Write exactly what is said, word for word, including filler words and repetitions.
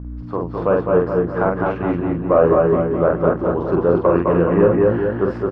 So, soweit bei K geschrieben, bei Leitern musste das mal generieren.